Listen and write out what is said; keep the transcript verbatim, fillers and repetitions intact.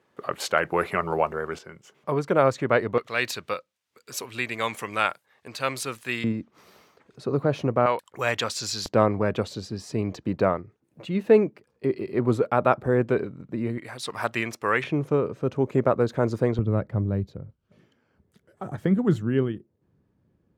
I've stayed working on Rwanda ever since. I was going to ask you about your book later, but sort of leading on from that, in terms of the sort of the question about where justice is done, where justice is seen to be done, do you think it, it was at that period that, that you sort of had the inspiration for, for talking about those kinds of things, or did that come later? I think it was really